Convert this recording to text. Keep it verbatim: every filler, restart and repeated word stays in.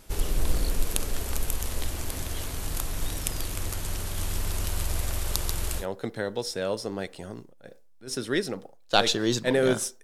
You know, comparable sales. I'm like, you know, this is reasonable. It's actually like, reasonable. And it yeah. was